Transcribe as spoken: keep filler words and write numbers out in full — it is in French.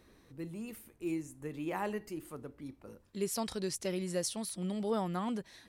Les centres de stérilisation sont nombreux en Inde,